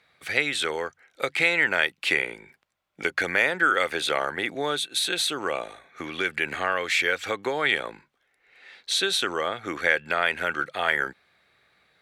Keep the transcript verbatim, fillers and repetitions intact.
of Hazor, a Canaanite king. The commander of his army was Sisera, who lived in Harosheth Hagoyim. Sisera, who had nine hundred iron